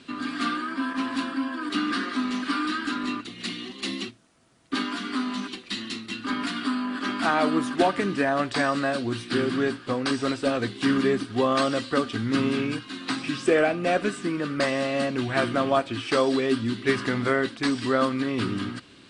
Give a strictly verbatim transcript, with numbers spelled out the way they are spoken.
I was walking downtown that was filled with ponies when I saw the cutest one approaching me. She said, "I've never seen a man who has not watched a show where you please convert to brony."